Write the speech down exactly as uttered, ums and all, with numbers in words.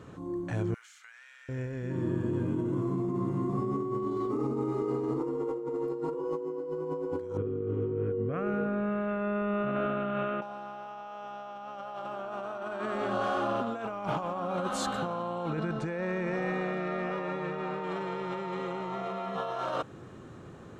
ever fails. Goodbye. Let our hearts call it a day.